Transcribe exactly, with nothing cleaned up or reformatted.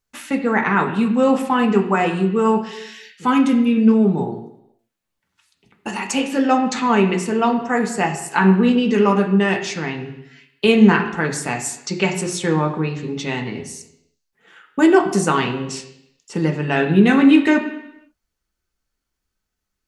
figure it out. You will find a way. You will find a new normal. But that takes a long time. It's a long process. And we need a lot of nurturing in that process to get us through our grieving journeys. We're not designed to live alone. You know, when you go